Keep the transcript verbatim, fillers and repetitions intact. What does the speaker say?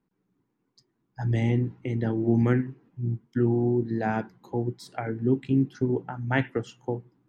A man and a woman in blue lab coats are looking through a microscope.